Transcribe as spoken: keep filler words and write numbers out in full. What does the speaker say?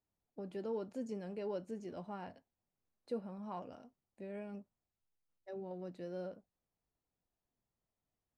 我觉得我自己能给我自己的话就很好了，别人给我，我觉得